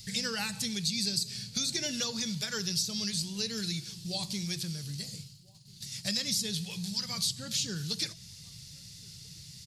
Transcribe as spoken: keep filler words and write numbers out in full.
interacting with Jesus, who's going to know him better than someone who's literally walking with him every day? And then he says, well, what about Scripture? Look at